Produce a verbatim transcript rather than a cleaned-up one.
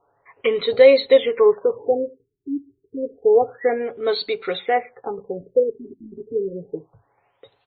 In today's digital system, each speech selection must be processed and consulted independently.